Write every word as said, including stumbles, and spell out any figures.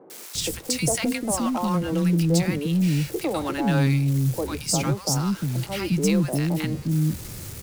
Two seconds on, on an Olympic journey. People want to know what your struggles are and how you deal with it. And